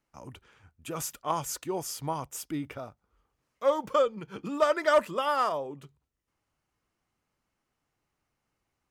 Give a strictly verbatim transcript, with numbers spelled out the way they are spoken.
Just ask your smart speaker. Open! Learning out loud!